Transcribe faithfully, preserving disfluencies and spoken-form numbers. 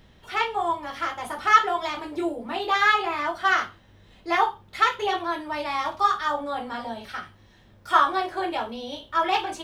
แค่งงอะค่ะแต่สภาพโรงแรมมันอยู่ไม่ได้แล้วค่ะแล้วถ้าเตรียมเงินไว้แล้วก็เอาเงินมาเลยค่ะขอเงินคืนเดี๋ยวนี้เอาเลขบัญชี